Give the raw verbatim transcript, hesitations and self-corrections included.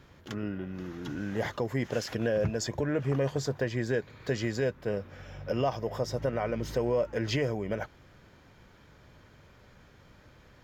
اللي حكوا فيه برسك الناس الكل بما يخص التجهيزات التجهيزات نلاحظوا خاصة على مستوى الجهوي.